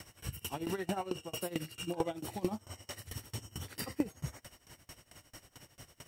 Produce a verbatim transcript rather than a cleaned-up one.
Are you ready to have this buffet more around the corner? Okay.